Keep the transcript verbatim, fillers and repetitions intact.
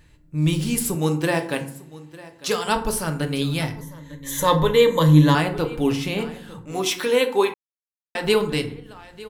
मिगी समुंदरै कन्नै जाना पसंद नेईं ऐ। सभनें महिलाएं ते पुरशें मुश्कलें कोई लाए दे होंदे न।